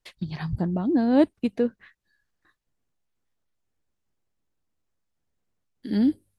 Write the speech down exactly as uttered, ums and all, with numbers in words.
menyeramkan banget gitu. Mm.